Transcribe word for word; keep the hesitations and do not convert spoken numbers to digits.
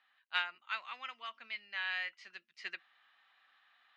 Um, I, I want to welcome in uh, to the to the